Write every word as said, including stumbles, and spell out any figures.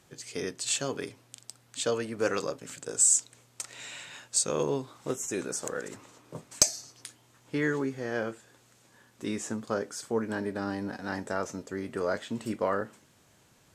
dedicated to Shelby. Shelby, you better love me for this. So let's do this already. Here we have the Simplex forty ninety-nine nine thousand three dual action T-bar.